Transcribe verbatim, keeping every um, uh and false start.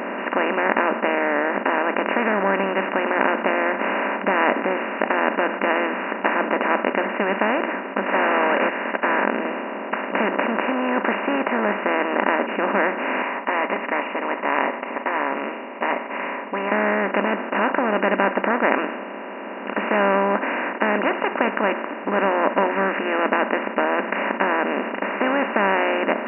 disclaimer out there, uh, like a trigger warning disclaimer out there, that this uh, book does have the topic of suicide. So if um, to continue, proceed to listen at your uh, discretion with that. Um, but we are going to talk a little bit about the program. So um, just a quick like little overview about this book. Um, suicide